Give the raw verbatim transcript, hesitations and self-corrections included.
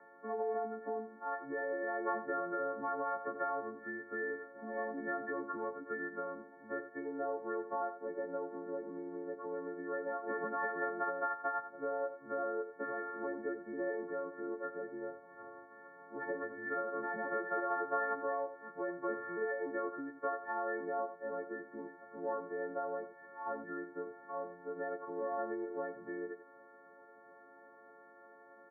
Hundreds of, of the medical army, like, did